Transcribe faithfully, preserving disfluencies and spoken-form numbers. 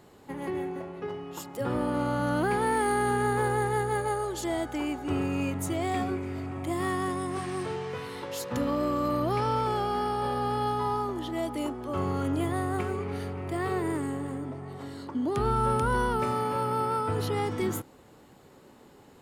Что же ты видел, да? Что же ты понял там? Может, ты